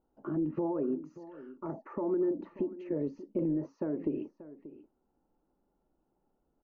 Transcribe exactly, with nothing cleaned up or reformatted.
and voids are prominent features in the survey.